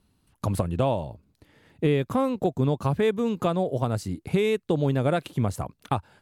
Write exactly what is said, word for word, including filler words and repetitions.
감사합니다。えー、韓国のカフェ文化のお話、へーと思いながら聞きました。あ、